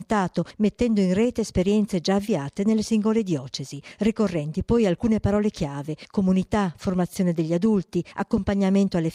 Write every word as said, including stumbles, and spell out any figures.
mettendo in rete esperienze già avviate nelle singole diocesi. Ricorrenti poi alcune parole chiave: comunità, formazione degli adulti, accompagnamento alle